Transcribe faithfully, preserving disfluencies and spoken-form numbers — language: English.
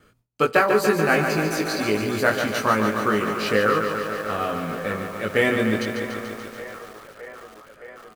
But that was in nineteen sixty-eight. He was actually trying to create a chair um, and abandon the